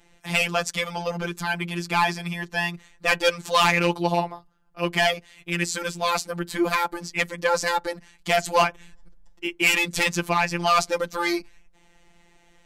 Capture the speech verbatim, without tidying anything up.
hey, let's give him a little bit of time to get his guys in here thing. That didn't fly at Oklahoma, okay? And as soon as loss number two happens, if it does happen, guess what? It, it intensifies in loss number three.